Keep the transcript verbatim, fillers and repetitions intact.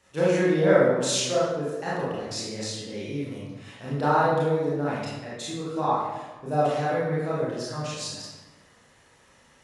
Judge Riviera was struck with apoplexy yesterday evening and died during the night at two o'clock without having recovered his consciousness.